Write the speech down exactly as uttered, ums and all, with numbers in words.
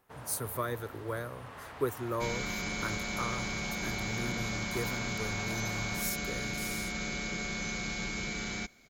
survive it well, with love and art and meaning given where meaning scarce.